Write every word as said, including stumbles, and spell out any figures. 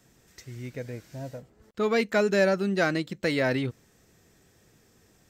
ठीक है, देखते हैं तब। तो भाई कल देहरादून जाने की तैयारी हो